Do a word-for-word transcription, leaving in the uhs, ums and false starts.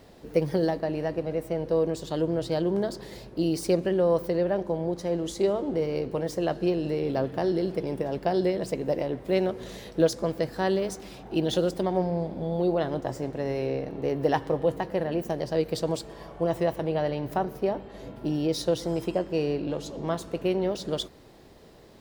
tengan la calidad que merecen todos nuestros alumnos y alumnas, y siempre lo celebran con mucha ilusión de ponerse en la piel del alcalde, el teniente de alcalde, la secretaria del pleno, los concejales, y nosotros tomamos muy buena nota siempre de, de, de las propuestas que realizan. Ya sabéis que somos una ciudad amiga de la infancia y eso significa que los más pequeños, los